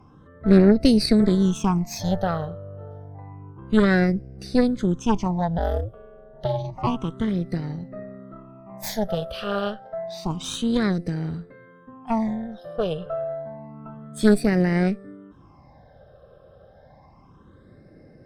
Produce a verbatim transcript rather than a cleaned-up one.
如弟兄的意向祈祷，愿天主借着我们恩爱的代祷，赐给他所需要的恩惠。接下来